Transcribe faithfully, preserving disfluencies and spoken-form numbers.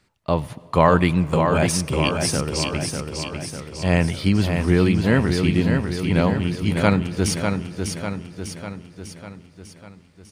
of guarding the guarding West Gate, so to speak. So to speak. And he was and really he nervous. Really he didn't nervous. You know, he, he kind of this kind of this kind of this kind of this kind of this kind of this.